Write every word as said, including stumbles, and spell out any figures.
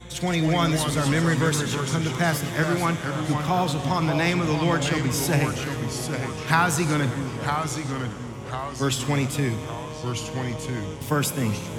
twenty-one, this was our memory verse. It shall come to pass that everyone who calls upon the name of the Lord shall be saved. How is he going to do? How is he going to do? Verse twenty-two. Verse twenty-two. First thing.